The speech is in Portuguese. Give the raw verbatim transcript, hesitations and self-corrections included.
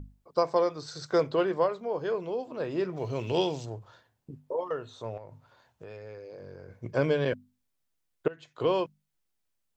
Eu tava falando desses cantores, vários morreu novo, né? Ele morreu novo, Orson, é, Eminem, Kurt Cobain.